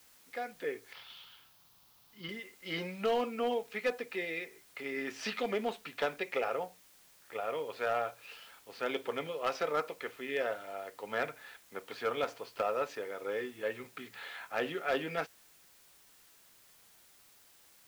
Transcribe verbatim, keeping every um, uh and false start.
Picante. Y, y no, no, fíjate que, que sí comemos picante, claro, claro, o sea, o sea, le ponemos, hace rato que fui a comer, me pusieron las tostadas y agarré y hay un, hay, hay unas